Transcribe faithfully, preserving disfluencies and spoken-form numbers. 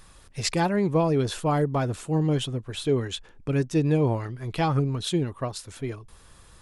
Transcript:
A scattering volley was fired by the foremost of the pursuers, but it did no harm, and Calhoun was soon across the field.